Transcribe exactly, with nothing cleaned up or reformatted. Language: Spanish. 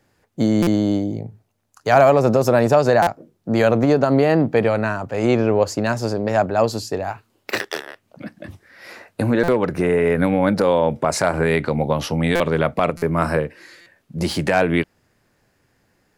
Y, y ahora verlos a todos organizados era divertido también, pero nada, pedir bocinazos en vez de aplausos era... Es muy loco porque en un momento pasás de como consumidor de la parte más de digital,